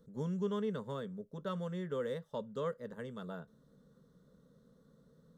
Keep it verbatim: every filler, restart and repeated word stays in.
গুণগুণনি নহয় মুকুতামণিৰ দৰে শব্দৰ এধাৰী মালা